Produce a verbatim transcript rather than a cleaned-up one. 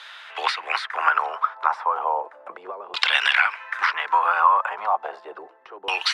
Spôsobom spomenul na svojho bývalého trénera, už nebohého Emila Bezdedu, čo bol